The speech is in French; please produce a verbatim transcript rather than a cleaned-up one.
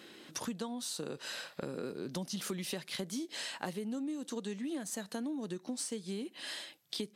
prudence euh, dont il faut lui faire crédit, avait nommé autour de lui un certain nombre de conseillers qui